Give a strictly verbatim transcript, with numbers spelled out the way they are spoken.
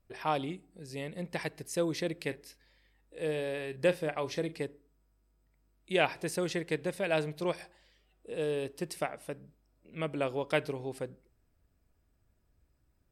الحالي زين انت حتى تسوي شركه دفع او شركه يا حتى تسوي شركه دفع لازم تروح تدفع فد مبلغ وقدره فد